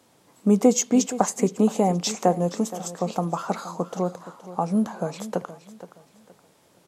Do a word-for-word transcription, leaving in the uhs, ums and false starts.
Мэдээж би ч бас тэднийхээ амжилтаар нулимс туслуулан бахархах өдрүүд олон тохиолддог.